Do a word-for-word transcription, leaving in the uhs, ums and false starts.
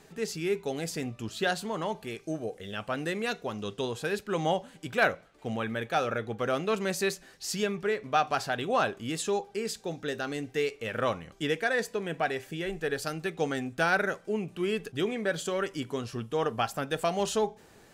sigue con ese entusiasmo, ¿no?, que hubo en la pandemia cuando todo se desplomó y claro, como el mercado recuperó en dos meses, siempre va a pasar igual y eso es completamente erróneo. Y de cara a esto me parecía interesante comentar un tuit de un inversor y consultor bastante famoso